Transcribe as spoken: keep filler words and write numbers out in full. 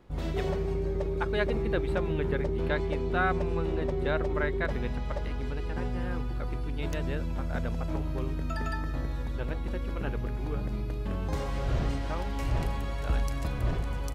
Yep. Aku yakin kita bisa mengejar jika kita mengejar mereka dengan cepat. Ya gimana caranya? Buka pintunya ini aja, ada empat tombol. Sedangkan kita cuma ada berdua. Tahu?